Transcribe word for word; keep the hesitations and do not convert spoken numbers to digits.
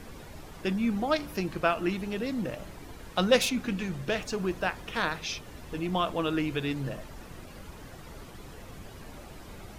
then you might think about leaving it in there. Unless you can do better with that cash, then you might want to leave it in there.